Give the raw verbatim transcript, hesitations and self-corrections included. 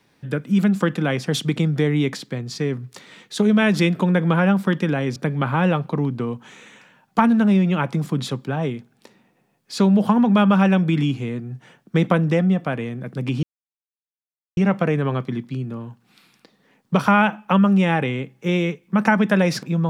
that even fertilizers became very expensive. So imagine kung nagmahal ang fertilizer, nagmahal ang krudo, paano na ngayon yung ating food supply? So mukhang magmamahal ang bilihin, may pandemya pa rin at naghihirap pa rin ang mga Pilipino. Baka ang mangyari, eh, makapitalize yung